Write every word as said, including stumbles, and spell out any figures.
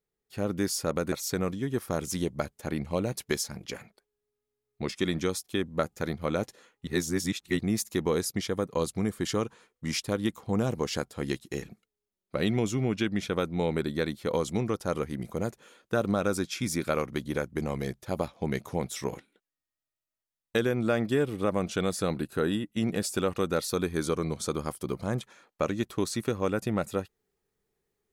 کرد سبد در سناریوی فرضی بدترین حالت بسنجند. مشکل اینجاست که بدترین حالت یه حز زیستی نیست که باعث می شود آزمون فشار بیشتر یک هنر باشد تا یک علم. و این موضوع موجب می شود معامله‌گری که آزمون را طراحی می کند در معرض چیزی قرار بگیرد به نام توهم کنترل. الن لنگر، روانشناس آمریکایی، این اصطلاح را در سال هزار و نهصد و هفتاد و پنج برای توصیف حالتی مطرح